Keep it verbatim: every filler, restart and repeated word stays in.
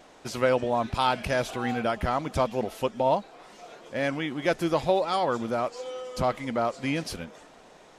It's available on podcast arena dot com. We talked a little football, and we, we got through the whole hour without talking about the incident.